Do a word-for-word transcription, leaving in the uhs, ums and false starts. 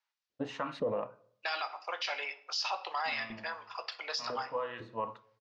الشمس ولا لأ؟ لا لا ما اتفرجش عليه، بس حطه معايا يعني، مم. فاهم، حطه في الليسته آه، معايا. كويس برضه.